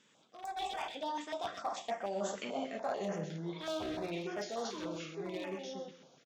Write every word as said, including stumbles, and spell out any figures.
Well, they like again, if they get hot stickles, I thought this was really, really, I thought it was really cute.